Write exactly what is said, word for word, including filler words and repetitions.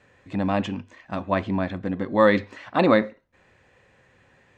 You can imagine uh, why he might have been a bit worried. Anyway,